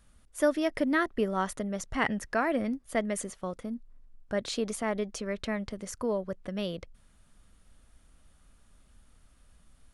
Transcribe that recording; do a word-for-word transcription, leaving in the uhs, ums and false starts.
"Sylvia could not be lost in Miss Patten's garden," said Missus Fulton, but she decided to return to the school with the maid.